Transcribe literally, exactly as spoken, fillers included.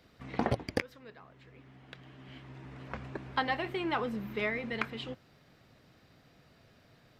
It was from the Dollar Tree. Another thing that was very beneficial